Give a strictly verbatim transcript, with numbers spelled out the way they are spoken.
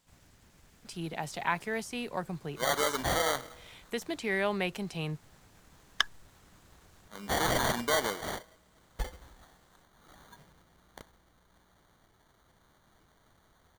as to accuracy or completeness. This material may contain